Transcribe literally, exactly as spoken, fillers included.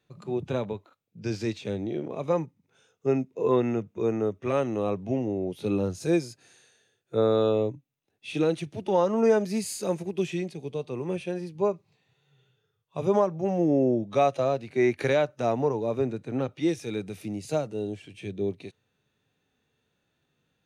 Fac o treabă de zece ani. Eu aveam în, în, în plan albumul să-l lansez uh, și la începutul anului am zis, am făcut o ședință cu toată lumea și am zis, bă, avem albumul gata, adică e creat, dar mă rog, avem de terminat piesele, de finisat, de nu știu ce, de orchestră.